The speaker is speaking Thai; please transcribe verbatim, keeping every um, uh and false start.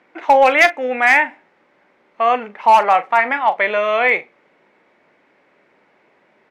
โทรเรียกกูไหมเออถอดหลอดไฟแม่งออกไปเลย